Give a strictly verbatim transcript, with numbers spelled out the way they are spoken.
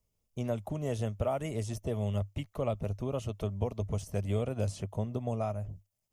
In alcuni esemplari esisteva una piccola apertura sotto il bordo posteriore del secondo molare.